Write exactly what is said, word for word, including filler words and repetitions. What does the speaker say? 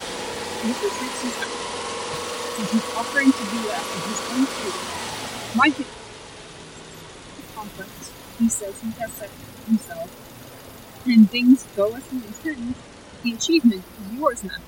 Mister Texas is offering to do that in his own state. Mike conference, he says he has set himself, and things go as he intends. The achievement is yours now.